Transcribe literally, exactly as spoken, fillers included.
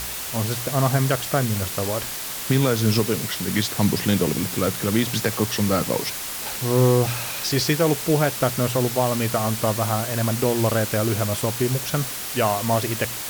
On se sitten Anaheim Ducks tai Minnesota. Millaisen sopimuksen tekisit Hampus Lindholmille tällä hetkellä? viisi pilkku kaksi on tämä kausi. Uh, siis siitä on ollut puhetta, että ne olisi ollut valmiita antaa vähän enemmän dollareita ja lyhyemmän sopimuksen. Ja mä olisin itse